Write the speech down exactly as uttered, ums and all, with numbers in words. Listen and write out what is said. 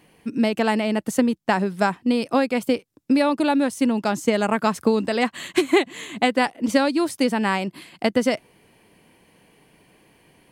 meikäläinen ei näe tässä mitään hyvää, niin oikeasti minä olen kyllä myös sinun kanssa siellä, rakas kuuntelija. Että se on justiinsa näin, että se